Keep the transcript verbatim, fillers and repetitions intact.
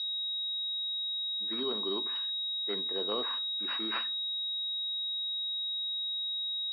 Viu en grups d'entre dos i sis.